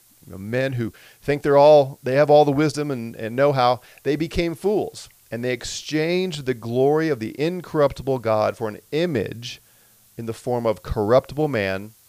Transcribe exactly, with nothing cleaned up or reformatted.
You know, men who think they're all, they have all the wisdom and, and know-how, they became fools. And they exchanged the glory of the incorruptible God for an image in the form of corruptible man